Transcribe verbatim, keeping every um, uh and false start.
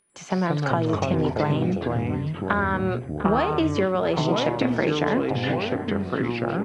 Do someone else call you Timmy Blaine? Um, what is your relationship to Frasier?